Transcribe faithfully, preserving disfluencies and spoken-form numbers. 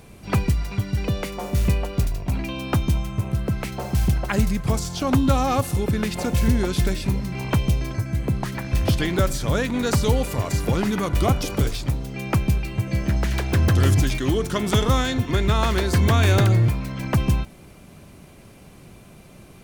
Ei, die Post schon da, froh will ich zur Tür stechen. Stehen da Zeugen des Sofas, wollen über Gott sprechen. Trifft sich gut, kommen Sie rein, mein Name ist Meier.